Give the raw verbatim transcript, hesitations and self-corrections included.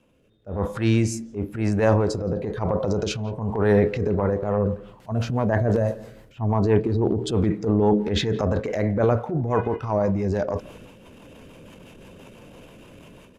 তারপর ফ্রিজ, এই ফ্রিজ দেওয়া হয়েছে তাদেরকে খাবারটা যাতে সংরক্ষণ করে খেতে পারে, কারণ অনেক সময় দেখা যায় সমাজের কিছু উচ্চবিত্ত লোক এসে তাদেরকে একবেলা খুব ভরপুর খাওয়ায় দিয়ে যায়।